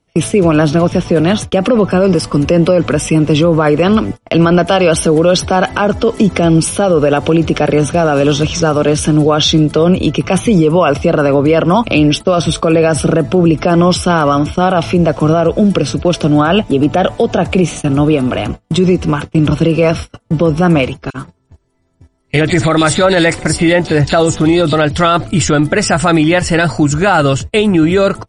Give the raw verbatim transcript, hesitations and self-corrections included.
decisivo en las negociaciones que ha provocado el descontento del presidente Joe Biden. El mandatario aseguró estar harto y cansado de la política arriesgada de los legisladores en Washington y que casi llevó al cierre de gobierno, e instó a sus colegas republicanos a avanzar a fin de acordar un presupuesto anual y evitar otra crisis en noviembre. Judith Martín Rodríguez, Voz de América. En otra información, el expresidente de Estados Unidos, Donald Trump, y su empresa familiar serán juzgados en New York